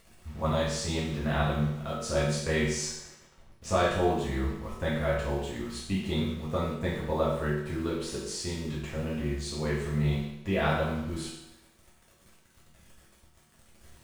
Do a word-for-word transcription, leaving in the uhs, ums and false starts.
when I seemed an atom outside space. As I told you, or think I told you, speaking with unthinkable effort through lips that seemed eternities away from me, the atom whose